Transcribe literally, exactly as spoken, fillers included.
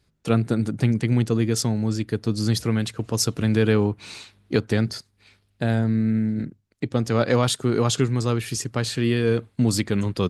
Durante tanto- tenho, tenho muita ligação à música, todos os instrumentos que eu posso aprender eu, eu tento. Ahm, e pronto, eu, eu acho que, eu acho que os meus hobbies principais seria música num todo.